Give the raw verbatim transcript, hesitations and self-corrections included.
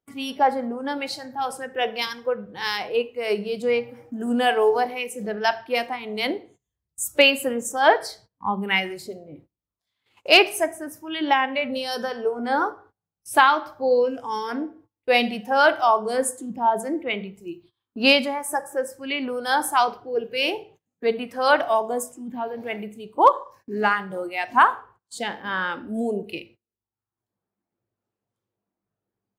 Three का जो lunar mission था उसमें प्रज्ञान को एक ये जो एक लूनर रोवर है इसे डेवलप किया था इंडियन स्पेस रिसर्च ऑर्गेनाइजेशन ने. It successfully landed near the lunar south pole on twenty-third August twenty twenty-three. ये जो है सक्सेसफुली लूनर साउथ पोल पे twenty-third August twenty twenty-three को लैंड हो गया था मून के.